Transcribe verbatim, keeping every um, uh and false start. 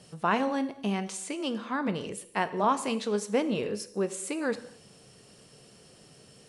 violin and singing harmonies at Los Angeles venues with singers